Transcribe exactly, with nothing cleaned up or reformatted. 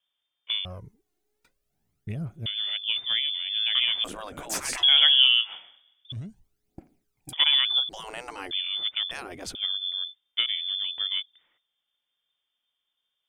Um, yeah. It was really cool. Mm-hmm. Blown into my dad, I guess.